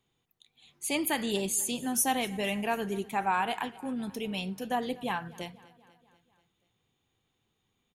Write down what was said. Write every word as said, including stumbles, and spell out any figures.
Senza di essi non sarebbero in grado di ricavare alcun nutrimento dalle piante.